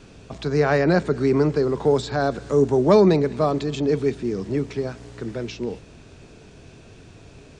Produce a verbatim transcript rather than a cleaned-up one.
After the I N F agreement, they will, of course, have overwhelming advantage in every field, nuclear, conventional,